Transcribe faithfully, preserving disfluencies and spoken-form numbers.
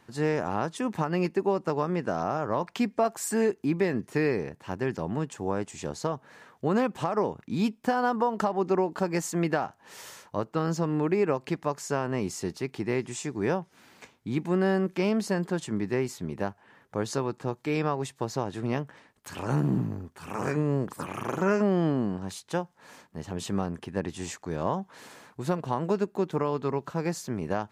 어제 아주 반응이 뜨거웠다고 합니다. 럭키박스 이벤트 다들 너무 좋아해 주셔서 오늘 바로 이 탄 한번 가보도록 하겠습니다. 어떤 선물이 럭키박스 안에 있을지 기대해 주시고요. 이 부는 게임센터 준비되어 있습니다. 벌써부터 게임하고 싶어서 아주 그냥 드릉 드릉 드릉 하시죠? 네, 잠시만 기다려 주시고요. 우선 광고 듣고 돌아오도록 하겠습니다.